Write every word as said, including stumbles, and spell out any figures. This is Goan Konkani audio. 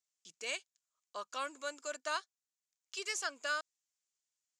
कितें? अकावंट बंद करता? कितें सांगता?